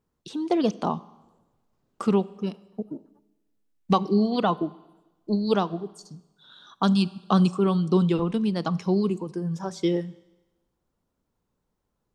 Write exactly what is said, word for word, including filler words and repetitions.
힘들겠다. 그렇게 어 막 우울하고, 우울하고 그치? 아니 아니 그럼 넌 여름이네 난 겨울이거든 사실.